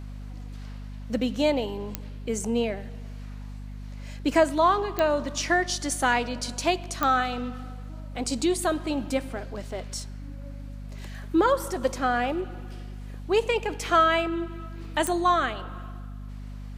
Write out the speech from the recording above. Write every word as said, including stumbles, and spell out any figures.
The beginning is near. Because long ago, the church decided to take time and to do something different with it. Most of the time, we think of time as a line.